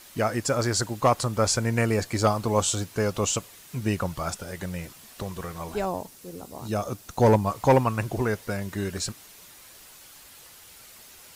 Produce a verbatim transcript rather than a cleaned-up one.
Ja itse asiassa kun katson tässä, niin neljäs kisa on tulossa sitten jo tuossa viikon päästä, eikö niin, tunturin alle? Joo, kyllä vaan. Ja kolma, kolmannen kuljettajan kyydissä.